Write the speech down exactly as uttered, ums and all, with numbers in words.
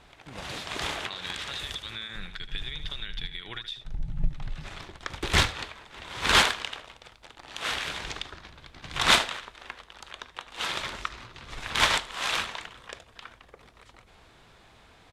아, 네, 사실 저는 그 배드민턴을 되게 오래 치.